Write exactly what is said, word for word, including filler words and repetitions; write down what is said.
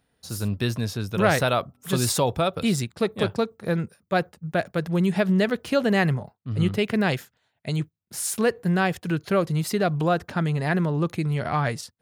and businesses that right. are set up for Just this sole purpose. Easy, click, click, yeah. click. And but but but when you have never killed an animal mm-hmm. and you take a knife and you slit the knife through the throat and you see that blood coming, an animal looking in your eyes,